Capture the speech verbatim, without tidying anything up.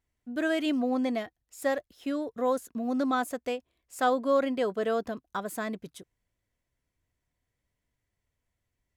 ഫെബ്രുവരി മൂന്നിന് sir Hugh rose മൂന്ന് മാസത്തെ സൗഗോറിന്റെ ഉപരോധം അവസാനിപ്പിച്ചു.